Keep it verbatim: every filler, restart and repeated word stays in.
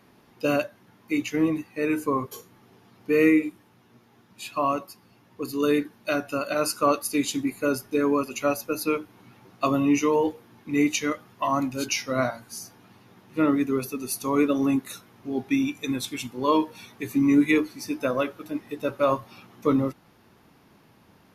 that a train headed for Bagshot was delayed at the Ascot station because there was a trespasser of unusual nature on the tracks. If you're going to read the rest of the story, the link will be in the description below. If you're new here, please hit that like button, hit that bell for notifications.